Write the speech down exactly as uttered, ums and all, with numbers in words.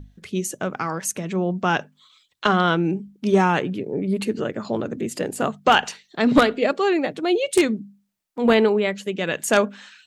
piece of our schedule. But um, yeah, YouTube's like a whole nother beast in itself. But I might be uploading that to my YouTube when we actually get it. So